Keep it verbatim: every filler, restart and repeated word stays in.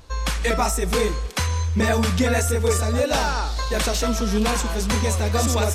Et bah c'est vrai, mais oui, c'est vrai, ça y est là. Y'a cherché un journal sur Facebook, Instagram, sur